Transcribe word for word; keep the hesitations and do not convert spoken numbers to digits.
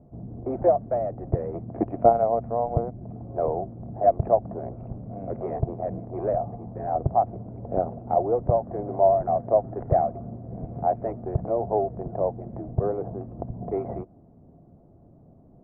He felt bad today. Could you find out what's wrong with him? No, haven't talked to him. Mm. Again, he hadn't. He left. He's been out of pocket. Yeah. I will talk to him tomorrow, and I'll talk to Dowdy. I think there's no hope in talking to Burleson, Casey.